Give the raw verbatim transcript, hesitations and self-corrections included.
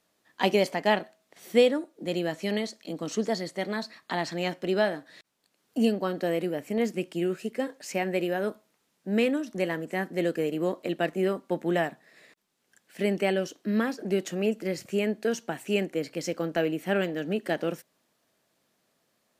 Hay que destacar cero derivaciones en consultas externas a la sanidad privada. Y en cuanto a derivaciones de quirúrgica, se han derivado menos de la mitad de lo que derivó el Partido Popular. Frente a los más de ocho mil trescientos pacientes que se contabilizaron en dos mil catorce,